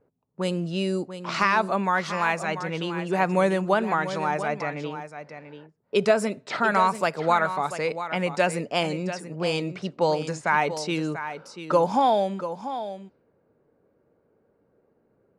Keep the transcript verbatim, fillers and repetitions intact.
when you when have you a marginalized have a identity, marginalized when you have more than one marginalized, one identity, marginalized identity, it doesn't turn it doesn't off like a water faucet, like a water and, it doesn't end, it doesn't when end people when decide people to, decide to go home, go home.